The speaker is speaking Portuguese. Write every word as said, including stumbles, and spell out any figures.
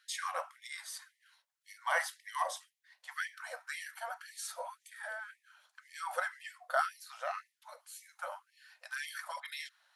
Aciona a polícia, mais próximo, que vai prender aquela pessoa que é. Eu falei, mil casos já, putz, então. E daí eu recognizo.